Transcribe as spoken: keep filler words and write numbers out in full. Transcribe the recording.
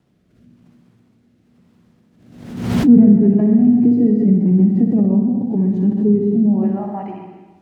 Durante el año en que se desempeñó este trabajo, comenzó a escribir su novela "María".